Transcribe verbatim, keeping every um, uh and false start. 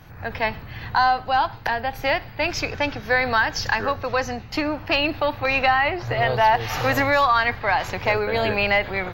Okay. Uh, well, uh, that's it. Thanks. You, thank you very much. Sure. I hope it wasn't too painful for you guys, and uh, it was a real honor for us. Okay, we really mean it. We